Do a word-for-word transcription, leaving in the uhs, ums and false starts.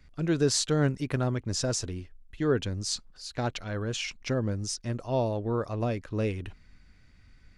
Under this stern economic necessity, Puritans, Scotch-Irish, Germans, and all were alike laid.